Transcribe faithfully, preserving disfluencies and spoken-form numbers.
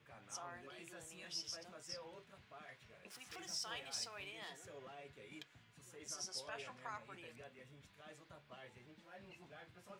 canal, mas assim a gente vai fazer outra parte, galera. If we put a sinusoid in, seu like aí, se vocês apoiam, né, aí, tá ligado? E a gente traz outra parte, a gente vai num lugar que o pessoal